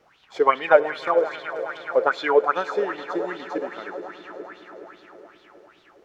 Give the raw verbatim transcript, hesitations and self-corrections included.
主は皆にふさわしく、私を正しい道に導かれる。